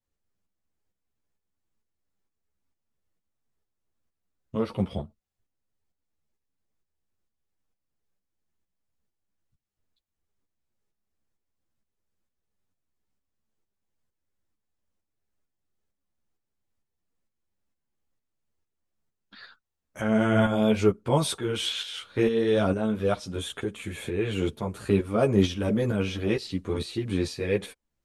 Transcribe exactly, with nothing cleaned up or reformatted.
Ouais, je comprends. Euh, je pense que je serais à l'inverse de ce que tu fais. Je tenterai Van et je l'aménagerai si possible. J'essaierai de